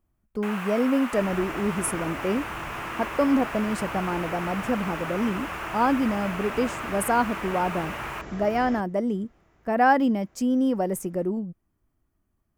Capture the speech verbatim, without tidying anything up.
ಮತ್ತು ಎಲ್ವಿಂಗ್ಟನರು ಊಹಿಸುವಂತೆ, ಹತ್ತೊಂಬತ್ತನೇ ಶತಮಾನದ ಮಧ್ಯಭಾಗದಲ್ಲಿ ಆಗಿನ ಬ್ರಿಟಿಷ್ ವಸಾಹತುವಾದ ಗಯಾನಾದಲ್ಲಿ ಕರಾರಿನ ಚೀನೀ ವಲಸಿಗರು